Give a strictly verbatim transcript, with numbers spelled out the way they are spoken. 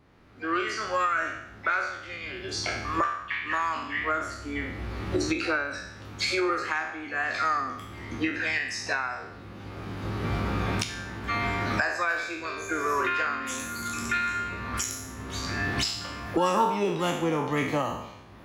The reason why Bowser Junior's mom left you is because she was happy that um your parents died. That's why she went through really Johnny. Well, I hope you and Black Widow break up.